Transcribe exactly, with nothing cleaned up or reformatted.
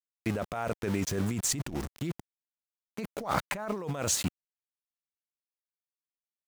da parte dei servizi turchi, e qua Carlo Marsini